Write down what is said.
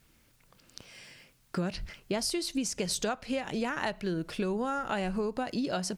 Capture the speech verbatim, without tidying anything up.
Godt. Jeg synes, vi skal stoppe her. Jeg er blevet klogere, og jeg håber, I også er